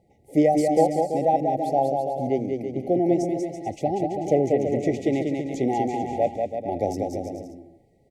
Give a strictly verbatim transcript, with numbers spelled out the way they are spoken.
Fiasko nedávno napsal týdeník Economist a článek přeložený do češtiny přináší web magazín.